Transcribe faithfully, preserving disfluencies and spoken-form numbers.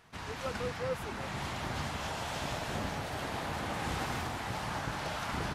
Look like no person.